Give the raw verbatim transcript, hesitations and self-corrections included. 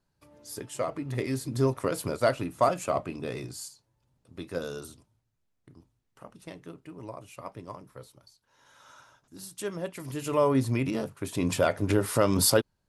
Six shopping days until Christmas. Actually, five shopping days because you probably can't go do a lot of shopping on Christmas. This is Jim Hedger from Digital Always Media. Christine Schackinger from Site.